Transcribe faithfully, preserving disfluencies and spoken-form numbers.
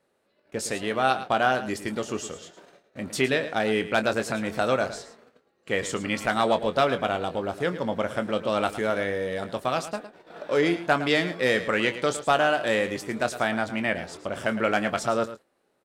que se lleva para distintos usos. En Chile hay plantas desalinizadoras que suministran agua potable para la población, como por ejemplo toda la ciudad de Antofagasta. Hoy también eh, proyectos para eh, distintas faenas mineras. Por ejemplo, el año pasado